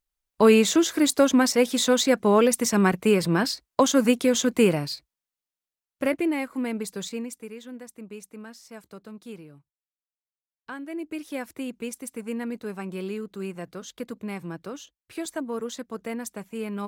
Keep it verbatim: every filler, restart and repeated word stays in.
Ο Ιησούς Χριστός μας έχει σώσει από όλες τις αμαρτίες μας, ως ο δίκαιος σωτήρας. Πρέπει να έχουμε εμπιστοσύνη στηρίζοντας την πίστη μας σε αυτό τον Κύριο. Αν δεν υπήρχε αυτή η πίστη στη δύναμη του Ευαγγελίου του ύδατος και του Πνεύματος, ποιος θα μπορούσε ποτέ να σταθεί ενώπιον